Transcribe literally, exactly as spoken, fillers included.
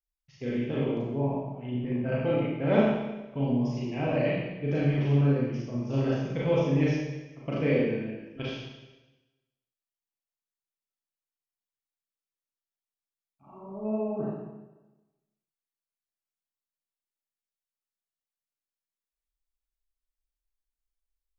Es que ahorita lo vuelvo a intentar conectar como si nada, ¿eh? Yo también fue una de mis consolas. ¿Tú qué juegos tenías? Aparte del, del Smash. Oh,